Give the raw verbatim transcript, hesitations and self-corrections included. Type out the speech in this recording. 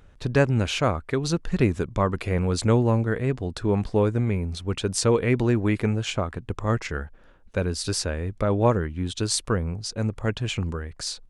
To deaden the shock, it was a pity that Barbicane was no longer able to employ the means which had so ably weakened the shock at departure, that is to say, by water used as springs and the partition breaks.